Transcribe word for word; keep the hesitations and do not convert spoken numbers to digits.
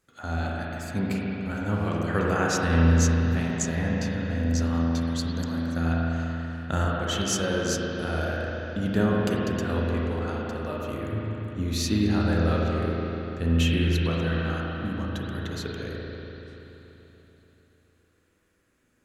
Uh, I think I know her her last name is Van Zant or Van Zant or something like that. Uh, but she says, uh, "You don't get to tell people how to love you. You see how they love you, then choose whether or not you want to participate."